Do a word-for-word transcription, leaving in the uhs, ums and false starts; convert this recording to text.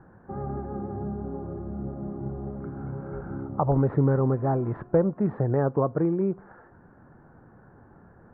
Από μεσημέρο Μεγάλης Πέμπτης, εννέα του Απρίλη,